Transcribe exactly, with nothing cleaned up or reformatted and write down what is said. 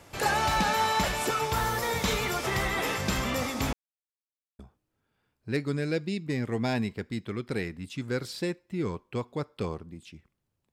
Leggo nella Bibbia in Romani capitolo tredici, versetti otto a quattordici.